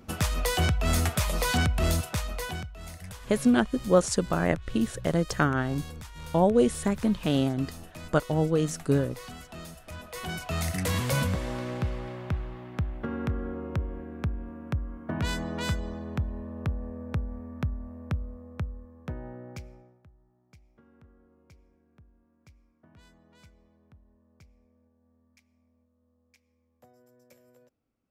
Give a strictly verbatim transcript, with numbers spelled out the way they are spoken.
His method was to buy a piece at a time, always secondhand, but always good.